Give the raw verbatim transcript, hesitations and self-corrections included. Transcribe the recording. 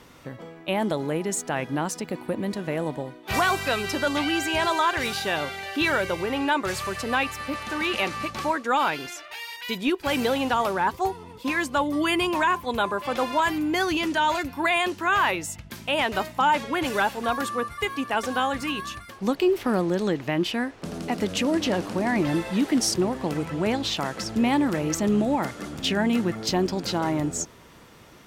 and the latest diagnostic equipment available. Welcome to the Louisiana Lottery Show. Here are the winning numbers for tonight's Pick three and Pick four drawings. Did you play Million Dollar Raffle? Here's the winning raffle number for the one million dollars grand prize. And the five winning raffle numbers worth fifty thousand dollars each. Looking for a little adventure? At the Georgia Aquarium, you can snorkel with whale sharks, manta rays, and more. Journey with gentle giants.